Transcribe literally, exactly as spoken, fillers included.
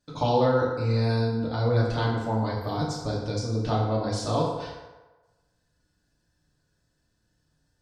a caller and I would have time to form my thoughts, but uh, since I'm talking about myself,